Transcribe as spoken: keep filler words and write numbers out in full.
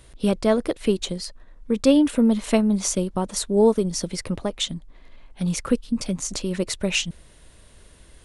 He had delicate features, redeemed from effeminacy by the swarthiness of his complexion and his quick intensity of expression.